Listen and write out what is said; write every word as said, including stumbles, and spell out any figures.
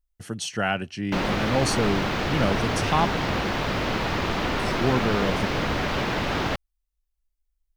different strategy, and then also, you know, the top quarter of the